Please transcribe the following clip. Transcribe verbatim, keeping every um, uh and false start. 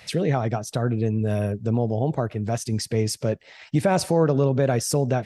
It's really how I got started in the, the mobile home park investing space. But you fast forward a little bit, I sold that